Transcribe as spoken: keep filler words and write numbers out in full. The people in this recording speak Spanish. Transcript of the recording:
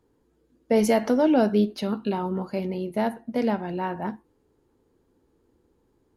Pese a todo lo dicho, la homogeneidad de la balada.